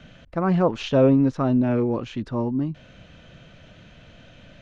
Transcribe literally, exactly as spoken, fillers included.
Can I help showing that I know what she told me?